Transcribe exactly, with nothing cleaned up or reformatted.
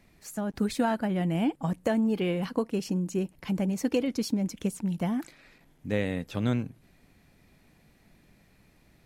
그래서 도시와 관련해 어떤 일을 하고 계신지 간단히 소개를 주시면 좋겠습니다. 네, 저는